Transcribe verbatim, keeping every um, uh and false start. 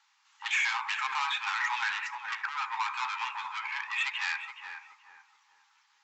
Je suis opérationnel journaliste et collaborateur de nombreuses revues et G K S.